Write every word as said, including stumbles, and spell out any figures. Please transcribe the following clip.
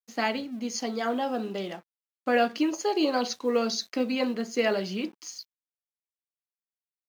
necessari dissenyar una bandera, però quins serien els colors que havien de ser elegits?